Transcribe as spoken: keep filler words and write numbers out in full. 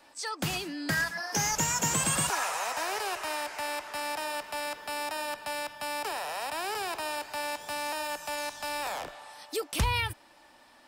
쪽에만 You can't